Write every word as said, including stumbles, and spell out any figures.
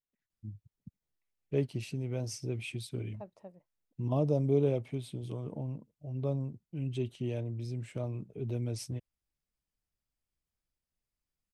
Peki şimdi ben size bir şey sorayım. Tabii tabii. Madem böyle yapıyorsunuz, on- on- ondan önceki yani bizim şu an ödemesini